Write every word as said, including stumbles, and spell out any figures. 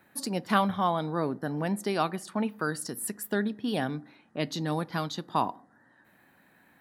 Hosting a town hall on Rhodes on Wednesday, August twenty-first at six thirty p m at Genoa Township Hall.